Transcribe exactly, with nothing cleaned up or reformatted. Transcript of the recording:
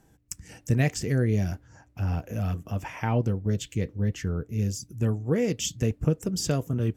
The next area uh, of, of how the rich get richer is the rich, they put themselves in a